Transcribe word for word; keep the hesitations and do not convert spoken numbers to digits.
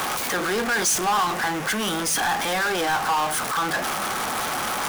The river is long and drains an area of under